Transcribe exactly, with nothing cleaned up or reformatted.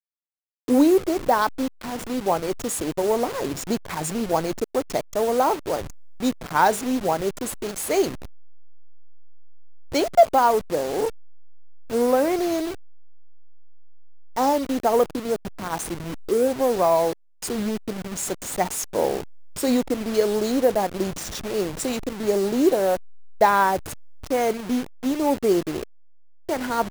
We did that because we wanted to save our lives, because we wanted to protect our loved ones, because we wanted to stay safe. Think about, though, learning and developing your capacity overall so you can be successful, so you can be a leader that leads change, so you can be a leader that can be innovative, can have